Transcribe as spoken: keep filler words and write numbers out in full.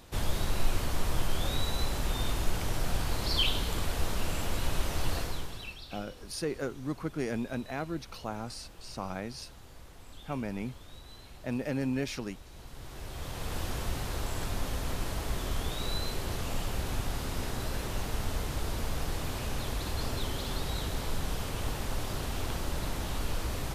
Uh, say, uh, real quickly, an, an average class size, how many? And, and initially,